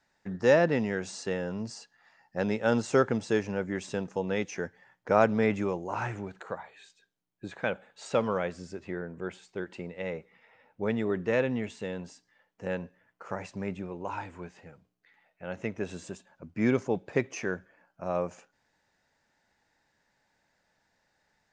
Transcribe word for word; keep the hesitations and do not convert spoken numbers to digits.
dead in your sins and the uncircumcision of your sinful nature, God made you alive with Christ. This kind of summarizes it here in verse thirteen a. When you were dead in your sins, then Christ made you alive with him. And I think this is just a beautiful picture of